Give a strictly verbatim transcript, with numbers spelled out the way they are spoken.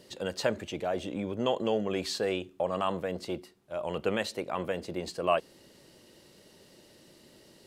and a temperature gauge that you would not normally see on an unvented, uh, on a domestic unvented installation.